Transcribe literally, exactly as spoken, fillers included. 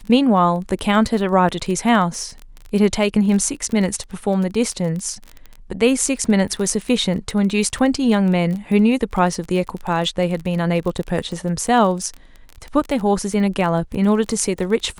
Meanwhile, the Count had arrived at his house. It had taken him six minutes to perform the distance, but these six minutes were sufficient to induce twenty young men who knew the price of the equipage they had been unable to purchase themselves to put their horses in a gallop in order to see the rich